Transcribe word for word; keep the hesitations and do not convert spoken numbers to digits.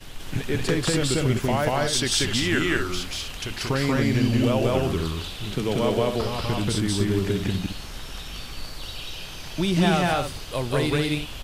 It takes, it takes them between five and six, six years, years to train, train a new welder to the level of competency where they can. We have, we have a rating. A rating.